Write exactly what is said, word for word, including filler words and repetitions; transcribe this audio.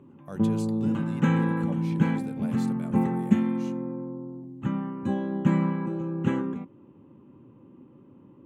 are just little itty-bitty car shows that last about three hours.